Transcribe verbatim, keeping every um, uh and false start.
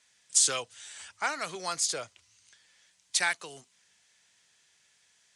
So I don't know who wants to tackle